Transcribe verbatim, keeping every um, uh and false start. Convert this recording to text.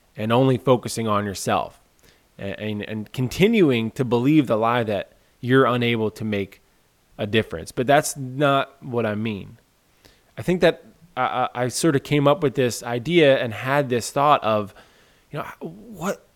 and only focusing on yourself and, and, and continuing to believe the lie that you're unable to make a difference. But that's not what I mean. I think that I, I sort of came up with this idea and had this thought of, you know, what